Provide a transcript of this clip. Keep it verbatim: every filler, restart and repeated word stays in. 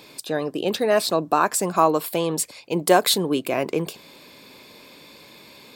during the International Boxing Hall of Fame's induction weekend in